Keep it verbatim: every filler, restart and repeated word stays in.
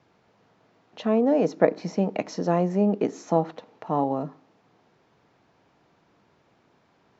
China is practising exercising its soft power